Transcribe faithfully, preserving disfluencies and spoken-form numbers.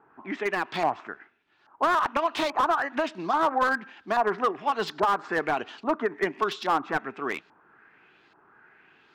You say, now, Pastor. Well, don't take, I don't, listen, my word matters little. What does God say about it? Look in, in First John chapter three.